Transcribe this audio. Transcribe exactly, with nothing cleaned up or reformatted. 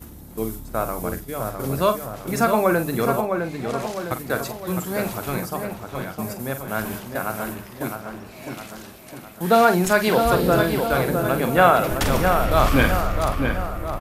노비스타라고 말했고요. 그러면서 이 사건 관련된 여러 번 관련된 여러 번 각자 직분 수행 과정에서 김씨의 반환을 주지 않았다는 부당한 인사기입 없었다는 입장에는 변함이 없냐라고 하니까